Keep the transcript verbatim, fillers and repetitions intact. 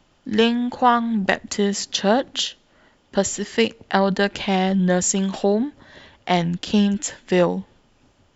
Leng Kwang Baptist Church, Pacific Elder Care Nursing Home and Kent Vale